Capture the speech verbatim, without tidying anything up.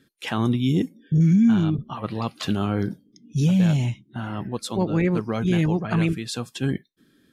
calendar year. Mm. Um, I would love to know yeah. about uh, what's on well, the, the roadmap yeah, well, or radar I mean, for yourself too.